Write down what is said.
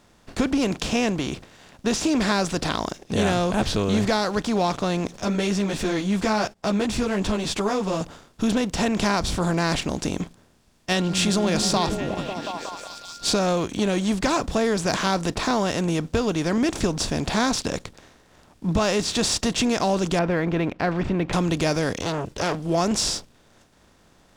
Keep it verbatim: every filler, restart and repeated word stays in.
could be and can be. This team has the talent. Yeah, you know, absolutely. You've got Ricky Walkling, amazing midfielder. You've got a midfielder in Toni Starova, who's made ten caps for her national team, and she's only a sophomore. So, you know, you've got players that have the talent and the ability. Their midfield's fantastic, but it's just stitching it all together and getting everything to come together in, at once.